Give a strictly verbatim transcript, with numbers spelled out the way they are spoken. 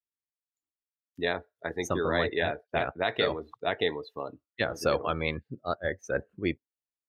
Yeah, I think Something you're right. like Yeah, that. that Yeah. that game So was that game was fun. yeah. That was a good So I one. mean, uh, like I said, we